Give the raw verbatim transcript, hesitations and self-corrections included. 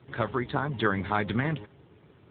recovery time during high demand.